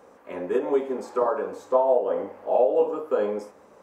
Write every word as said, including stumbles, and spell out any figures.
And then we can start installing all of the things